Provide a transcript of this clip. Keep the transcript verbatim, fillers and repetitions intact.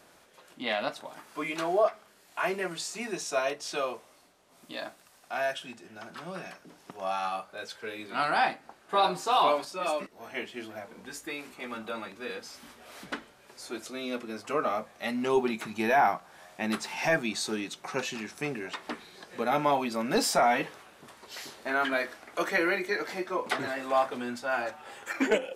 Yeah, that's why. But you know what? I never see this side, so... Yeah. I actually did not know that. Wow, that's crazy. All right. Problem solved. Problem solved. Well, here's, here's what happened. This thing came undone like this. So it's leaning up against the doorknob, and nobody could get out. And it's heavy, so it crushes your fingers. But I'm always on this side, and I'm like, okay, ready, okay, go. And I lock them inside.